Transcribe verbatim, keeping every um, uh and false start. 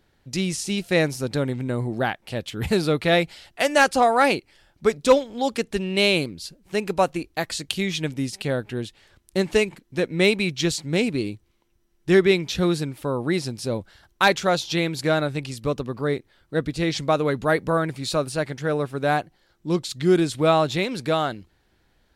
D C fans that don't even know who Ratcatcher is, okay? And that's all right. But don't look at the names. Think about the execution of these characters and think that maybe, just maybe, they're being chosen for a reason. So I trust James Gunn. I think he's built up a great reputation. By the way, Brightburn, if you saw the second trailer for that, looks good as well. James Gunn,